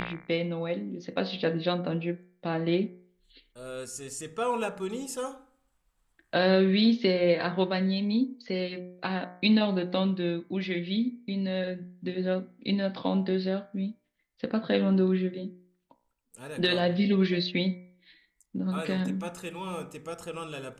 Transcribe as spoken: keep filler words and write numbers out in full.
du Père Noël. Je ne sais pas si tu as déjà entendu parler. Euh, c'est c'est pas en Laponie, ça? Euh, oui, c'est à Rovaniemi. C'est à une heure de temps de où je vis. Une, heure, deux heures, une heure trente, deux heures, oui. C'est pas très loin de où je vis, Ah, de d'accord. la ville où je suis. Ah, Donc, donc t'es euh, pas très loin, t'es pas très loin de la Laponie.